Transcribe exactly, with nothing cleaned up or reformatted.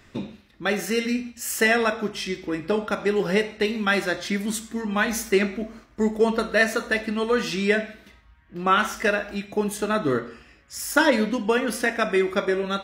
mas ele sela a cutícula, então o cabelo retém mais ativos por mais tempo por conta dessa tecnologia máscara e condicionador. Saiu do banho, seca bem o cabelo na